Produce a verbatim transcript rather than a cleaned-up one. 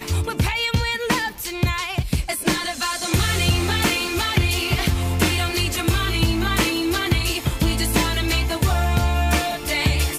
We're paying with love tonight. It's not about the money, money, money. We don't need your money, money, money. We just wanna make the world dance.